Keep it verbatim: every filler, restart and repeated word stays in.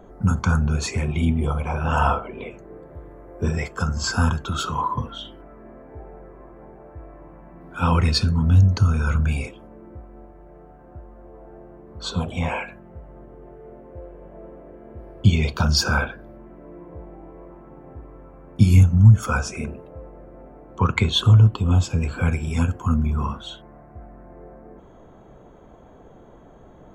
notando ese alivio agradable de descansar tus ojos. Ahora es el momento de dormir, soñar y descansar. Y es muy fácil, porque solo te vas a dejar guiar por mi voz.